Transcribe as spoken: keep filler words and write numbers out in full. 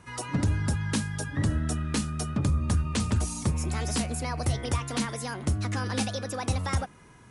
Sometimes a certain smell will take me back to when I was young. How come I'm never able to identify what